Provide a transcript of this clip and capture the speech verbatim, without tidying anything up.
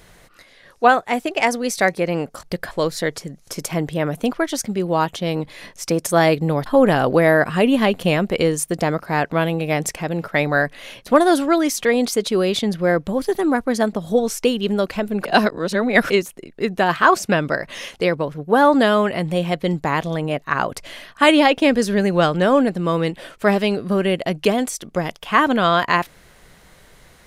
Well, I think as we start getting closer to, to ten p.m., I think we're just going to be watching states like North Dakota, where Heidi Heitkamp is the Democrat running against Kevin Cramer. It's one of those really strange situations where both of them represent the whole state, even though Kevin uh, Cramer is the House member. They are both well-known, and they have been battling it out. Heidi Heitkamp is really well-known at the moment for having voted against Brett Kavanaugh after